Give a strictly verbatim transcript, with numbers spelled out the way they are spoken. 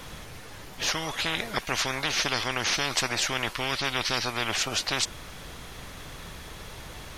Sookie approfondisce la conoscenza di suo nipote dotato dello suo stesso